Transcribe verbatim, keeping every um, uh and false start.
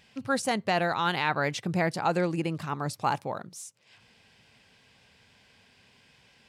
percent better on average compared to other leading commerce platforms.